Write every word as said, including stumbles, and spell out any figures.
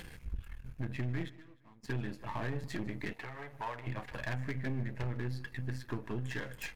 The Congregational Council is the highest judicatory body of the African Methodist Episcopal Church.